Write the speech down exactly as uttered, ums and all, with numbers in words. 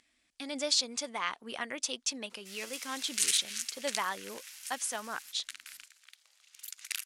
In addition to that, we undertake to make a yearly contribution to the value of so much.